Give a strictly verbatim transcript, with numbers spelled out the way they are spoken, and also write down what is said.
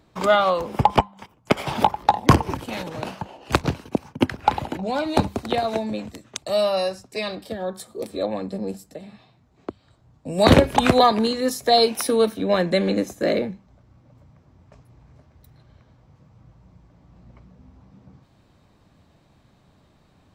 Bro, the camera. One, if y'all want me to uh, stay on the camera. Two, if y'all want me to stay. One, if you want me to stay. Two, if you want them me to stay.